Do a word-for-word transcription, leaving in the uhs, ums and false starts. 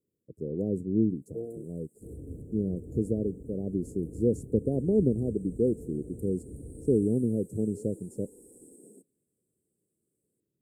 Okay, why is Rudy talking? Like, you know, because that, that obviously exists. But that moment had to be great for you because, sure, you only had twenty seconds.